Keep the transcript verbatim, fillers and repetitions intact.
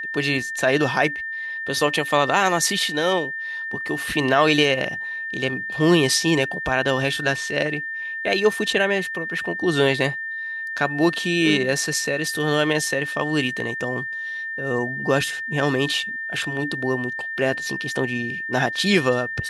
Depois de sair do hype, o pessoal tinha falado, ah, não assiste não, porque o final ele é, ele é ruim assim, né, comparado ao resto da série. E aí eu fui tirar minhas próprias conclusões, né? Acabou que Hum. essa série se tornou a minha série favorita, né? Então, eu gosto realmente, acho muito boa, muito completa, assim, questão de narrativa,